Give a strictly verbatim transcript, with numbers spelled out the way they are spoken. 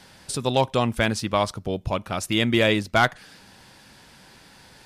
So the Locked On Fantasy Basketball podcast, the N B A is back.